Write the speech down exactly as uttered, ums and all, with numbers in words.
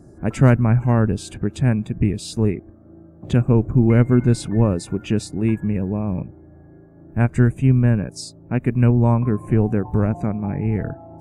I tried my hardest to pretend to be asleep, to hope whoever this was would just leave me alone. After a few minutes, I could no longer feel their breath on my ear,